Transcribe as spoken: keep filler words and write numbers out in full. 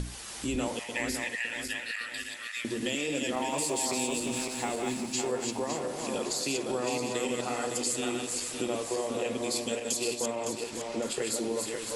You know, and, and, and remain, and you're also seeing how we mature and grow. You know, to see it grow, David Hines, to see, you know, grow, Ebony Smith, to see it grow, you know, Tracy Wolf.